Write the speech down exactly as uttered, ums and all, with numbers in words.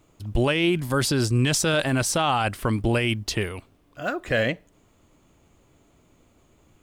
Blade versus Nissa and Assad from Blade two. Okay.